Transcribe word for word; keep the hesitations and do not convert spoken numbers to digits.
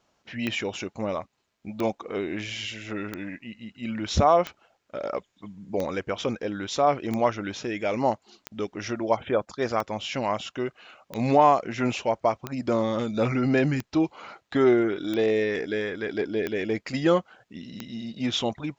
appuyer sur ce point-là. Donc, euh, je, je- ils, ils le savent. euh, bon, les personnes, elles le savent et moi, je le sais également. Donc, je dois faire très attention à ce que moi, je ne sois pas pris dans, dans le même étau que les, les, les, les, les- les- les clients. Ils, ils sont pris